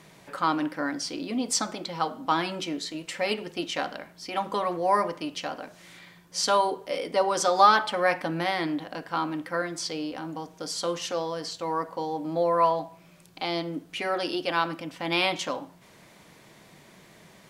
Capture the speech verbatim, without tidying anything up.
common currency. You need something to help bind you so you trade with each other, so you don't go to war with each other. So uh, there was a lot to recommend a common currency on both the social, historical, moral, and purely economic and financial.